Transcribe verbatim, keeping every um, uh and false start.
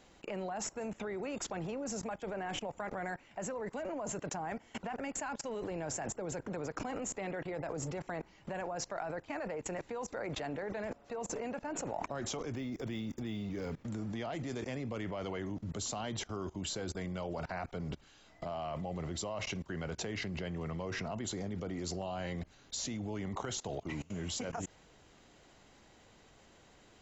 in less than three weeks when he was as much of a national frontrunner as Hillary Clinton was at the time. That makes absolutely no sense. There was a there was a Clinton standard here that was different than it was for other candidates, and it feels very gendered and it feels indefensible. All right, so the the the uh, the, the idea that anybody, by the way, who, besides her, who says they know what happened, uh, moment of exhaustion, premeditation, genuine emotion, obviously anybody is lying. See William Crystal, who, who said. Yes.